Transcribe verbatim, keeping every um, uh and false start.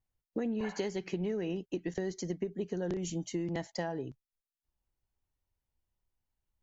When used as a "kinui", it refers to the biblical allusion to Naphtali.